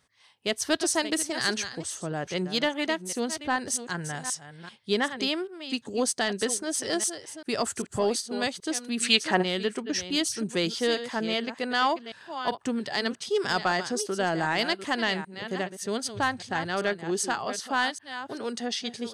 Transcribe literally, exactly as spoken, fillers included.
Jetzt wird es ein bisschen anspruchsvoller, denn jeder Redaktionsplan ist anders. Je nachdem, wie groß dein Business ist, wie oft du posten möchtest, wie viele Kanäle du bespielst und welche Kanäle genau, ob du mit einem Team arbeitest oder alleine, kann dein Redaktionsplan kleiner oder größer ausfallen und unterschiedlich